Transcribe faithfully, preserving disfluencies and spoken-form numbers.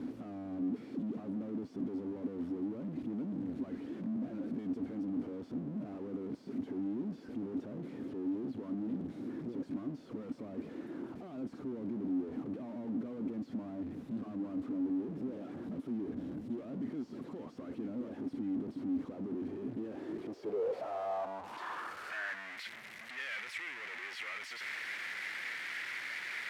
Um, I've noticed that there's a lot of leeway given, like, and it depends on the person, uh, whether it's two years, give or take, three years, one year, six months, where it's like, oh, that's cool, I'll give it a year. I'll, I'll go against my timeline for another year. Yeah. Uh, for you. Right, because, of course, like, you know, like, let's be, let's be collaborative here. Yeah. Consider it. Um, and, yeah, that's really what it is, right? It's just...